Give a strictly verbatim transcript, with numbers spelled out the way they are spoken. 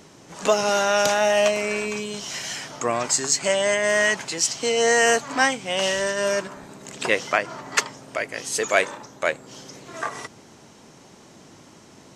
Bye. Bronx's head just hit my head. Okay, bye. Bye, guys. Say bye. Bye.